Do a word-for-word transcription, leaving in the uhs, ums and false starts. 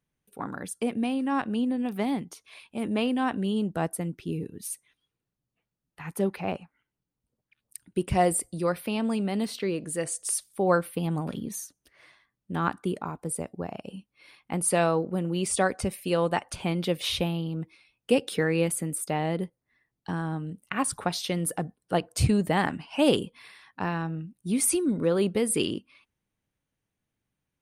formers. It may not mean an event. It may not mean butts and pews. That's okay. Because your family ministry exists for families, not the opposite way. And so when we start to feel that tinge of shame, get curious instead. Um, ask questions uh, like to them. Hey, um, you seem really busy.